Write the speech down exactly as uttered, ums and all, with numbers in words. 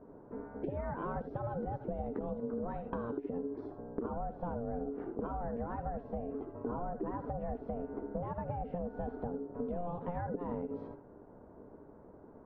Here are some of this vehicle's great options. Power sunroof, power driver's seat, power passenger seat, navigation system, dual airbags,